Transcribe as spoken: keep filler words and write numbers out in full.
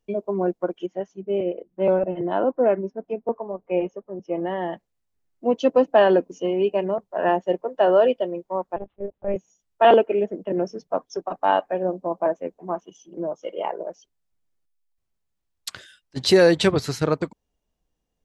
entiendo como el por qué es así de, de ordenado, pero al mismo tiempo como que eso funciona mucho pues para lo que se dedica, ¿no? Para ser contador y también como para ser pues, para lo que les entrenó sus pap- su papá, perdón, como para ser como asesino serial o así. De chido, de hecho, pues hace rato